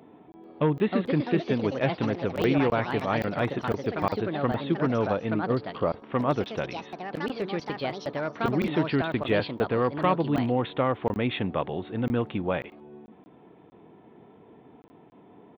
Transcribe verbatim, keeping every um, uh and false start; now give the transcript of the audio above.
Oh, this is consistent with estimates of radioactive iron isotope deposits from a supernova in the Earth's crust from other studies. The researchers suggest that there are probably, the researchers more, star suggest that there are probably more star formation bubbles in the Milky Way.